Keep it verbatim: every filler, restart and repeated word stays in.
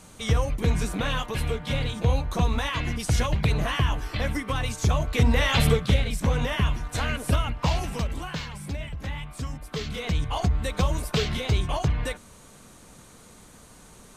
He opens his mouth, but spaghetti won't come out. He's choking how? Everybody's choking now. Spaghetti's run out. Time's up. Over. Snap back to spaghetti. Oh, there goes spaghetti. Oh, there